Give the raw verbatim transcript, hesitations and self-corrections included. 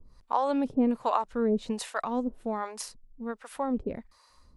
All the mechanical operations for all the forms were performed here.